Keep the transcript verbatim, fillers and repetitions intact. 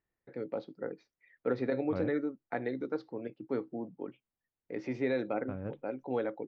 que me pase otra vez. Pero sí tengo A muchas ver, anécdo- anécdotas con un equipo de fútbol. Ese sí era el a barrio como ver. tal, como de la